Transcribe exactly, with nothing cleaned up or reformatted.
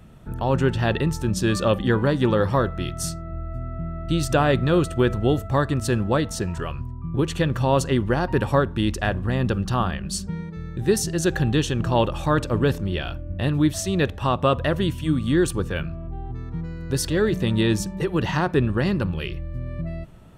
Aldrich had instances of irregular heartbeats. He's diagnosed with Wolff-Parkinson-White syndrome, which can cause a rapid heartbeat at random times. This is a condition called heart arrhythmia, and we've seen it pop up every few years with him. The scary thing is, it would happen randomly.